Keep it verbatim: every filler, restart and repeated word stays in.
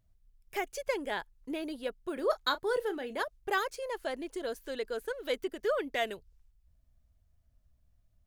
ఖచ్చితంగా! నేను ఎప్పుడూ అపూర్వమైన, ప్రాచీన ఫర్నిచర్ వస్తువుల కోసం వెతుకుతూ ఉంటాను.